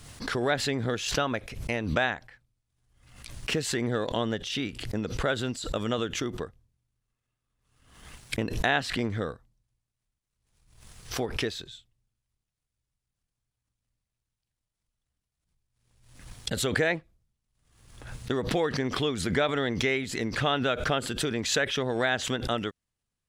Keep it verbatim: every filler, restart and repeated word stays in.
caressing her stomach and back, kissing her on the cheek in the presence of another trooper, and asking her for kisses. That's okay? The report concludes the governor engaged in conduct constituting sexual harassment under